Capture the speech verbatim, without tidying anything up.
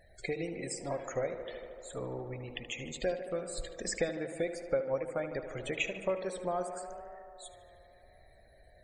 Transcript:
Scaling is not right, so we need to change that first. This can be fixed by modifying the projection for this mask.